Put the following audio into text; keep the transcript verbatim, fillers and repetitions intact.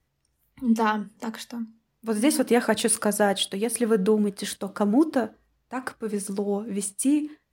Да, так что Вот здесь вот я хочу сказать, что если вы думаете, что кому-то так повезло вести